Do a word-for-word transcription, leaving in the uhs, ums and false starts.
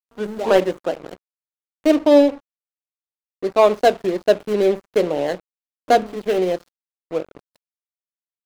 This is my disclaimer. Simple, we call them subcutaneous. Subcutaneous skin layer. Subcutaneous wounds.